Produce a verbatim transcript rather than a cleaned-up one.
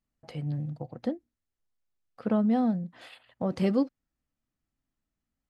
되는 거거든. 그러면 어 대부분